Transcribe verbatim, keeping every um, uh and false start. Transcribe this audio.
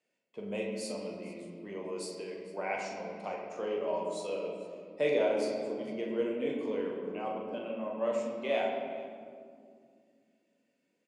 to make some of these realistic, rational type trade-offs of, hey guys, if we're going to get rid of nuclear, we're now dependent on Russian gas.